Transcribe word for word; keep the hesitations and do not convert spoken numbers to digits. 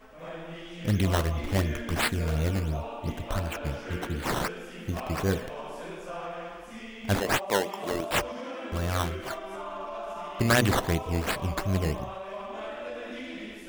and do not intend to pursue my enemy with the punishment which is his desert. As I spoke, closed my eyes. The magistrate was intimidated.